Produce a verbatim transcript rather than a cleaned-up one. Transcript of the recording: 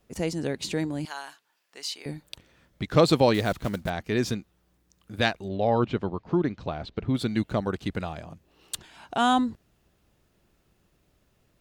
expectations are extremely high this year. Because of all you have coming back, it isn't that large of a recruiting class, but who's a newcomer to keep an eye on? Um,